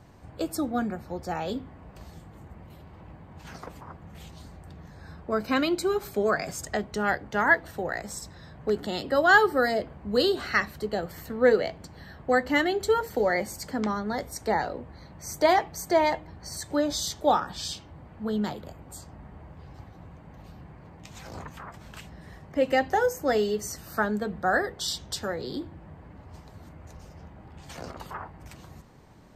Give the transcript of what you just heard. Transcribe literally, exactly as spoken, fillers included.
It's a wonderful day. We're coming to a forest, a dark, dark forest. We can't go over it. We have to go through it. We're coming to a forest. Come on, let's go. Step, step, squish, squash. We made it. Pick up those leaves from the birch tree.